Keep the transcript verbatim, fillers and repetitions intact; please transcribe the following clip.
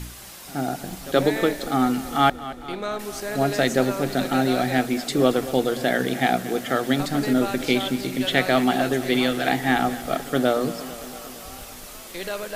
uh, double-clicked on audio. Once I double-clicked on audio, I have these two other folders I already have, which are ringtones and notifications. You can check out my other video that I have uh, for those.